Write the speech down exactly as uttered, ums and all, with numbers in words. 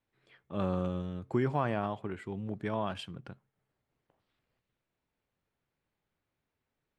呃，规划呀，或者说目标啊什么的。